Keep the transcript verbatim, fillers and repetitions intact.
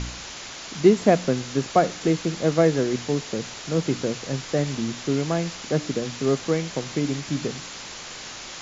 This happens despite placing advisory posters, notices and standees to remind residents to refrain from feeding pigeons.